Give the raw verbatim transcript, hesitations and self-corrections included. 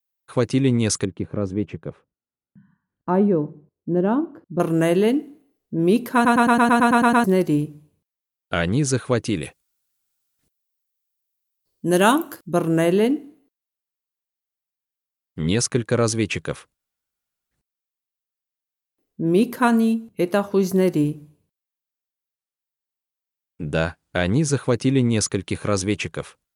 Хватили нескольких разведчиков. Այո, նրանք բռնել են մի քանի. Они захватили. Նրանք բռնել են несколько разведчиков. Մի քանի հետախույզների. Да, они захватили нескольких разведчиков.